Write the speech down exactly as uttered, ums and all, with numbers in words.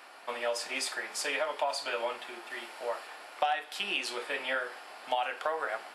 on the L C D screen. So you have a possibility of one, two, three, four, five keys within your modded program.